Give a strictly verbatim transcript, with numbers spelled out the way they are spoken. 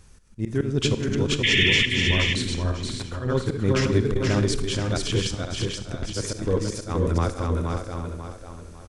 Neither of the children will see marks, marks, cardinals that made sure they found his fish, fish, fish, fish, fish, fish, found them, I found them, I found them, I found them.